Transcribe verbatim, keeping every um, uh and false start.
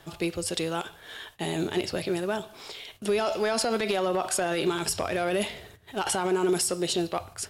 for people to do that, um, and it's working really well. We we also have a big yellow box there that you might have spotted already. That's our anonymous submissions box.